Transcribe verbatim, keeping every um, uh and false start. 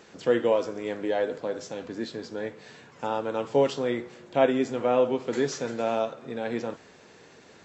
Three guys in the N B A that play the same position as me, um, and unfortunately Paddy isn't available for this, and uh, you know he's un